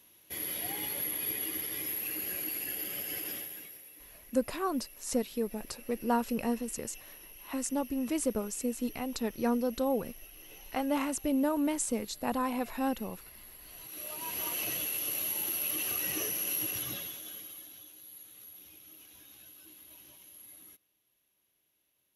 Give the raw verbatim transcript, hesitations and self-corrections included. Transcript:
"The Count," said Hubert, with laughing emphasis, "has not been visible since he entered yonder doorway, and there has been no message that I have heard of."